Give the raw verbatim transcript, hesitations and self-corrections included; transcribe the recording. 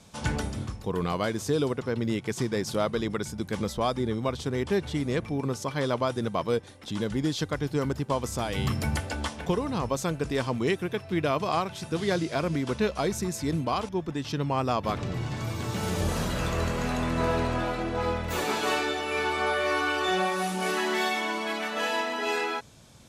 Corona වෛරසය ලොවට පැමිණියේ කෙසේදැයි සොයා බැලීමට සිදු කරන ස්වාධීන විමර්ශනයට චීනය පූර්ණ සහාය ලබා දෙන බව චීන විදේශ කටයුතු ඇමති පවසයි. කොරෝනා වසංගතය හමුවේ ක්‍රිකට් ක්‍රීඩාව ආරක්ෂිතව යළි ආරම්භීමට ආයි සී සීෙන් මාර්ගෝපදේශන මාලාවක්.